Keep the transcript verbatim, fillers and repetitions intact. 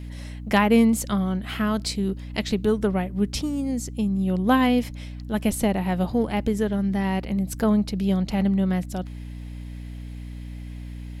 guidance on how to actually build the right routines in your life. Like I said, I have a whole episode on that, and it's going to be on tandem nomads dot com.